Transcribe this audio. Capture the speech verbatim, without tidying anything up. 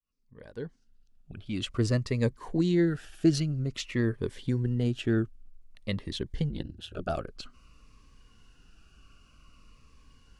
Rather, when he is presenting a queer, fizzing mixture of human nature and his opinions about it.